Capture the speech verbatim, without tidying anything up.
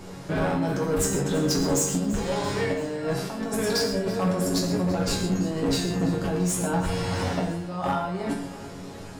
Na Tureckie Tręczykowski. Fantastyczny, fantastyczny chłopak, świetny, świetny wokalista. No a ja